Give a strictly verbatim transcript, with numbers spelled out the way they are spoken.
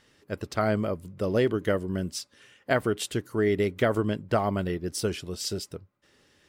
at the time of the Labor government's efforts to create a government-dominated socialist system.